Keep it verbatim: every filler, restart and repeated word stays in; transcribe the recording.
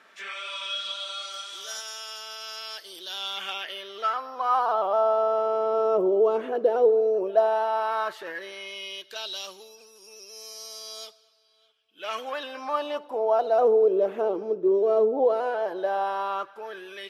وحده لا شريك له له الملك وله الحمد وهو على كل